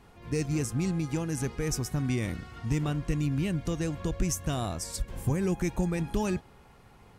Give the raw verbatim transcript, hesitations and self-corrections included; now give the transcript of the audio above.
de diez mil millones de pesos también, de mantenimiento de autopistas, fue lo que comentó el